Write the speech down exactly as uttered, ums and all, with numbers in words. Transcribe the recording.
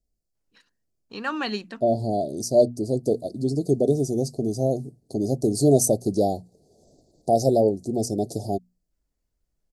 Y no, Melito. Ajá, exacto, exacto. Ah, yo siento que hay varias escenas con esa, con esa tensión hasta que ya pasa la última escena que Hannah.